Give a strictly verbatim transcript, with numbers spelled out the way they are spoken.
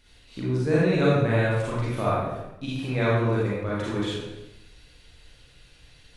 He was then a young man of twenty-five, eking out a living by tuition.